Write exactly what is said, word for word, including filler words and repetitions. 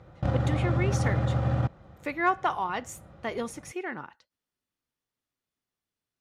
But do your research. Figure out the odds that you'll succeed or not.